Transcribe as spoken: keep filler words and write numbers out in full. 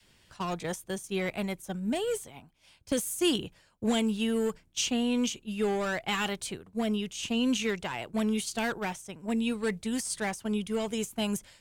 call just this year, and it's amazing to see when you change your attitude, when you change your diet, when you start resting, when you reduce stress, when you do all these things,